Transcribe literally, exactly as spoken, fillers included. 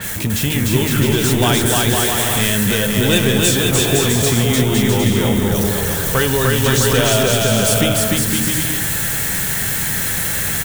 Continue to go through this life and uh, live it according to you and your will. Pray, Lord, just uh, speak, speak, speak.